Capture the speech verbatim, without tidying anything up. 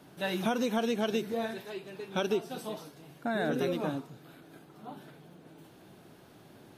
हार्दिक हार्दिक हार्दिक हार्दिक कहाँ है?